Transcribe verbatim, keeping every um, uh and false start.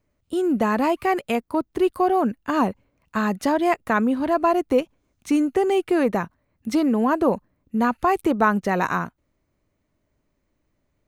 ᱤᱧ ᱫᱟᱨᱟᱭᱠᱟᱱ ᱮᱠᱚᱛᱨᱤᱠᱚᱨᱚᱱ ᱟᱨ ᱟᱨᱡᱟᱣ ᱨᱮᱭᱟᱜ ᱠᱟᱹᱢᱤᱦᱚᱨᱟ ᱵᱟᱨᱮᱛᱮ ᱪᱤᱱᱛᱟᱹᱧ ᱟᱹᱭᱠᱟᱹᱣ ᱮᱫᱟ ᱡᱮ ᱱᱚᱶᱟ ᱫᱚ ᱱᱟᱯᱟᱭ ᱛᱮ ᱵᱟᱝ ᱪᱟᱞᱟᱜᱼᱟ ᱾